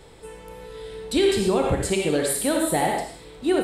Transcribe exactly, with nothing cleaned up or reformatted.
Due to your particular skill set, you have